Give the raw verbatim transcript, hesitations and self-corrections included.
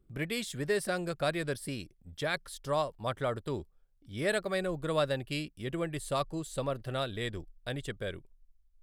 British విదేశాంగ కార్యదర్శి Jack straw మాట్లాడుతూ, ఏ రకమైన ఉగ్రవాదానికి ఎటువంటి సాకు, సమర్థన లేదు అని చెప్పారు.